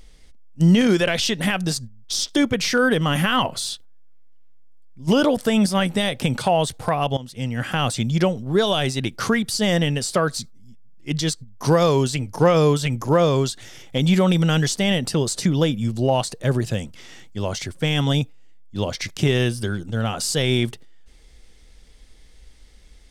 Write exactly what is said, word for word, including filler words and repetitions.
knew that I shouldn't have this stupid shirt in my house. Little things like that can cause problems in your house, and you don't realize it. It creeps in and it starts, it just grows and grows and grows, and you don't even understand it until it's too late. You've lost everything. You lost your family. You lost your kids. They're, they're not saved.